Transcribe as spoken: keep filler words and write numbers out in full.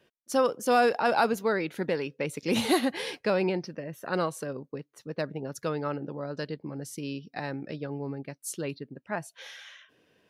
So so I, I was worried for Billy, basically, going into this, and also with, with everything else going on in the world. I didn't want to see um, a young woman get slated in the press.